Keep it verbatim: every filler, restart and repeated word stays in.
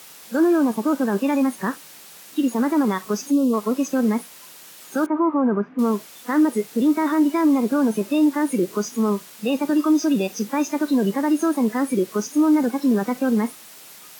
どのようなサポートが受けられますか？日々様々なご質問をお受けしております。操作方法のご質問、端末、プリンター版リターミナル等の設定に関するご質問、データ取り込み処理で失敗した時のリカバリ操作に関するご質問など多岐にわたっております。